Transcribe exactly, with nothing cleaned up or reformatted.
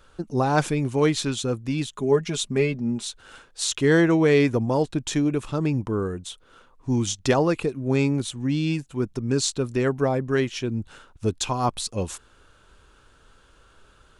laughing voices of these gorgeous maidens scared away the multitude of hummingbirds, whose delicate wings wreathed with the mist of their vibration the tops of